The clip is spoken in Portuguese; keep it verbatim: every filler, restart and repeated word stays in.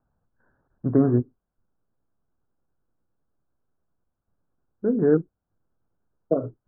Entendi. Beleza. Tá.